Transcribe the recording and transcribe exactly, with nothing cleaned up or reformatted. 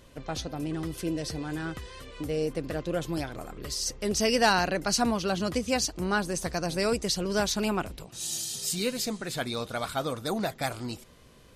Repaso también a un fin de semana de temperaturas muy agradables. Enseguida repasamos las noticias más destacadas de hoy. Te saluda Sonia Maroto. Si eres empresario o trabajador de una carnicería